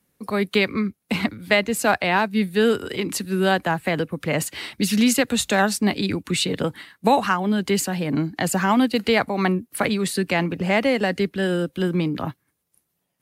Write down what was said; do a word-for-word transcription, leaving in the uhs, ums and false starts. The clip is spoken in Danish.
gå igennem, hvad det så er, vi ved indtil videre, der er faldet på plads. Hvis vi lige ser på størrelsen af E U-budgettet, hvor havnede det så henne? Altså havnede det der, hvor man fra E U's side gerne ville have det, eller er det blevet, blevet mindre?